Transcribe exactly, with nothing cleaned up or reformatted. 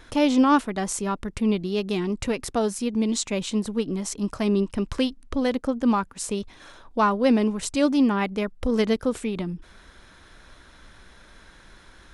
occasion offered us the opportunity again to expose the administration's weakness in claiming complete political democracy while women were still denied their political freedom.